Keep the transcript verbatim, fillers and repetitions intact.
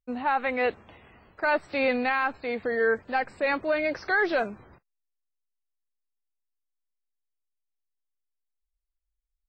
and having it crusty and nasty for your next sampling excursion.